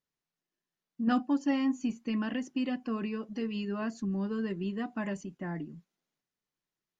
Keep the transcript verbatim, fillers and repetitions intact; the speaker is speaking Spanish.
No poseen sistema respiratorio debido a su modo de vida parasitario.